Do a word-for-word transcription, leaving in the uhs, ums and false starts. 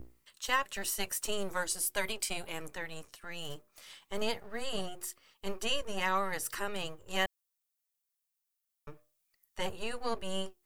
chapter sixteen, verses thirty-two and thirty-three. And it reads, "Indeed the hour is coming, yet that you will be